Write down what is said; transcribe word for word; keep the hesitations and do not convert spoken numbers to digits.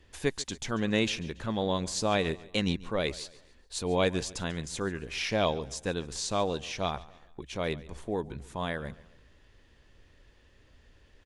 fixed determination to come alongside at any price, so I this time inserted a shell instead of a solid shot, which I had before been firing.